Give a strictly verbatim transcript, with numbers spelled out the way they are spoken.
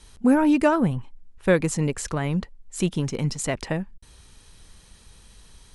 "Where are you going?" Ferguson exclaimed, seeking to intercept her.